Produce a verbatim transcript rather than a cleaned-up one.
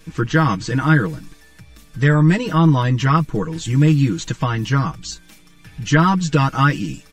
for jobs in Ireland. There are many online job portals you may use to find jobs. Jobs dot I E